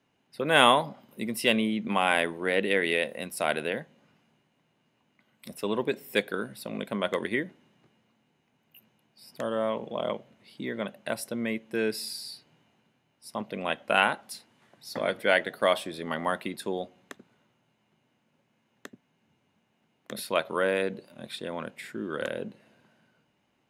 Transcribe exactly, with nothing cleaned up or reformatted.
So now you can see I need my red area inside of there. It's a little bit thicker, so I'm going to come back over here. Start out, out here, going to estimate this something like that. So I've dragged across using my marquee tool. I'm going to select red. Actually, I want a true red.